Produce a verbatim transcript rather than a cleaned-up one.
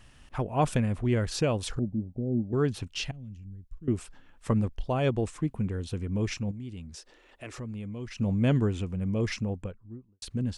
How often have we ourselves heard these very words of challenge and reproof from the pliable frequenters of emotional meetings and from the emotional members of an emotional but rootless ministry?